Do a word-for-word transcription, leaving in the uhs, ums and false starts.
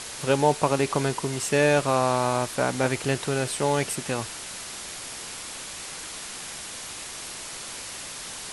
vraiment parler comme un commissaire, à, enfin, avec l'intonation, et cetera.